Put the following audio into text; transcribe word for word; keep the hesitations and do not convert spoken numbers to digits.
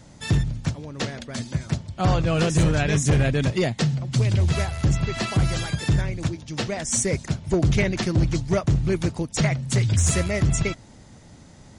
I want to rap right now. Oh, no, don't do that. Don't do that. Don't do that. Yeah. I want to rap, spit fire like a dino with Jurassic. Volcanically erupt, lyrical tactics, cementing.